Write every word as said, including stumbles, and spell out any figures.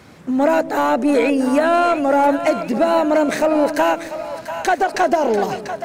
مرأة طبيعية، مرأة مؤدبة، مرأة مخلقة، قدر قدر الله.